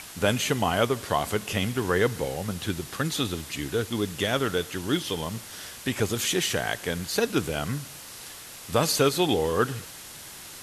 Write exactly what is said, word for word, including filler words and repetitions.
Then Shemaiah the prophet came to Rehoboam and to the princes of Judah who had gathered at Jerusalem because of Shishak, and said to them, Thus says the Lord,